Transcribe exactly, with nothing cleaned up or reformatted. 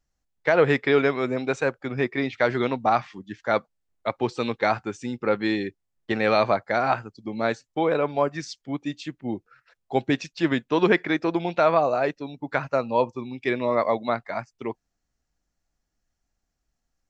Cara, o recreio, eu lembro, eu lembro dessa época no recreio, a gente ficava jogando bafo, de ficar apostando carta assim pra ver quem levava a carta e tudo mais. Pô, era mó disputa e, tipo, competitiva. E todo recreio, todo mundo tava lá e todo mundo com carta nova, todo mundo querendo a- alguma carta.